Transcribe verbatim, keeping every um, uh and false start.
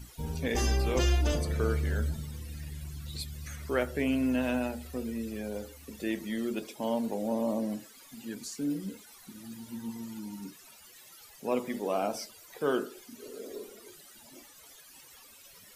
Okay, what's up? It's Kurt here. Just prepping uh, for the, uh, the debut of the Tom DeLonge Gibson. Ooh. A lot of people ask, Kurt, uh,